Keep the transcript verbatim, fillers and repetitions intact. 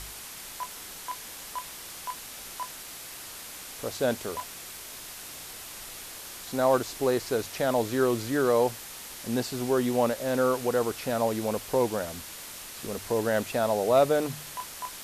Press enter. So now our display says channel zero zero, and this is where you want to enter whatever channel you want to program. So you want to program channel eleven.